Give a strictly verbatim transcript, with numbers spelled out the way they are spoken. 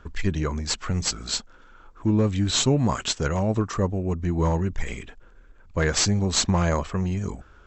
Have pity on these princes, who love you so much that all their trouble would be well repaid by a single smile from you.